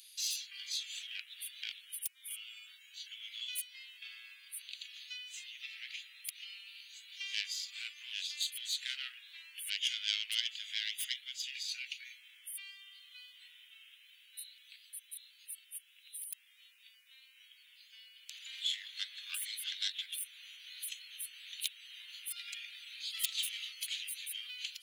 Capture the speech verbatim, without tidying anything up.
Scanner to make sure there are no interfering frequencies. Exactly. So you've been working connected. Okay, this means we are clean to go.